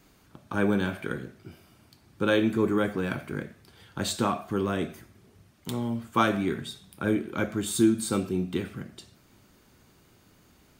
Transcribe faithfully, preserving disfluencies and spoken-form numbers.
I went after it. But I didn't go directly after it. I stopped for like oh, five years. I, I pursued something different.